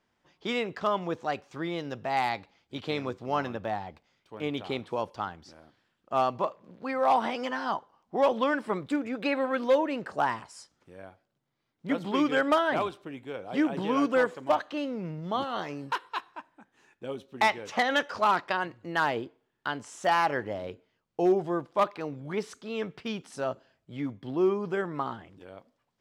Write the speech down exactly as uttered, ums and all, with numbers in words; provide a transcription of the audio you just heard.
He didn't come with like three in the bag. He came with one, one in the bag, and he times. came twelve times. Yeah. Uh, but we were all hanging out. We're all learning from, dude, you gave a reloading class. Yeah. You blew their mind. That was pretty good. You I, blew I their fucking mind. That was pretty at good. At ten o'clock on night on Saturday over fucking whiskey and pizza, you blew their mind. Yeah.